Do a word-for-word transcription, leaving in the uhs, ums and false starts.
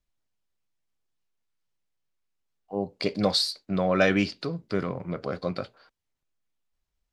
Ok, no, s- no la he visto, pero me puedes contar.